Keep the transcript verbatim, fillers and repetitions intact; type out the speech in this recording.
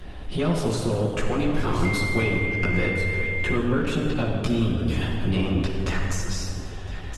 He also sold twenty pounds weight of it to a merchant of Dean named Texas.